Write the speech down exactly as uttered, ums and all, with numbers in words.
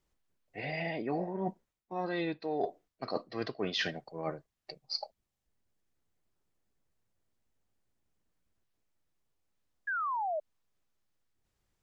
えー、ヨーロッパで言うと、なんかどういうところ印象に残られてますか？